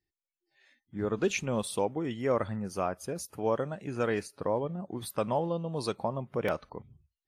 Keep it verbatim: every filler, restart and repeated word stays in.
Юридичною особою є організація, створена і зареєстрована у встановленому законом порядку.